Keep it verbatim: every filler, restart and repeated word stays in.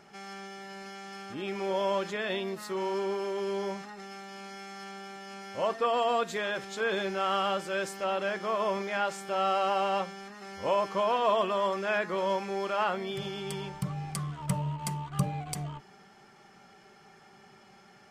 i młodzieńcu. Oto dziewczyna ze starego miasta, okolonego murami.